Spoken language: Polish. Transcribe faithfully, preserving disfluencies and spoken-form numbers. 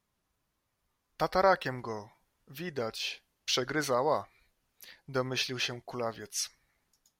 Tatarakiem go, widać, przegryzała! — domyślił się kulawiec.